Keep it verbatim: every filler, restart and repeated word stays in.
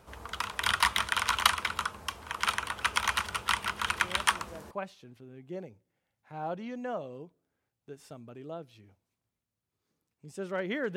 That question from the beginning. How do you know that somebody loves you? He says right here,